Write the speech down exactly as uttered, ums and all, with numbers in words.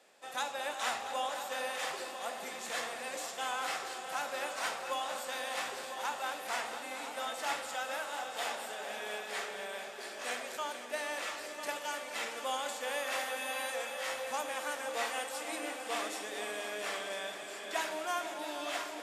تب عباسه آتیش عشقم تب عباسه اول فردی یا شب شب عباسه نمیخواد دل که غمگین باشه کام همه باید شیرین باشه جوونم بود